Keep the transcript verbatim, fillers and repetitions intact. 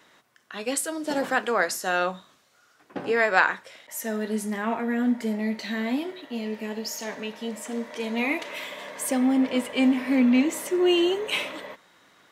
I guess someone's at our front door, so be right back. So it is now around dinner time and we gotta start making some dinner. Someone is in her new swing.